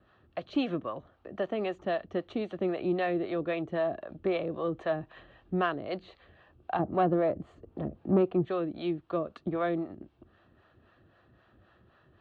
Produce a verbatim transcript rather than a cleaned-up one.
achievable. The thing is to, to choose the thing that you know that you're going to be able to manage, uh, whether it's you know, making sure that you've got your own